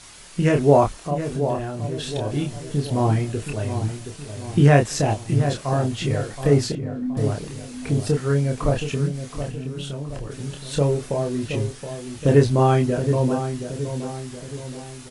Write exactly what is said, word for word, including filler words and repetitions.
He had walked up and down his study, his mind aflame. He had sat in his armchair, facing blank, considering a question so important, so far-reaching, that his mind at moment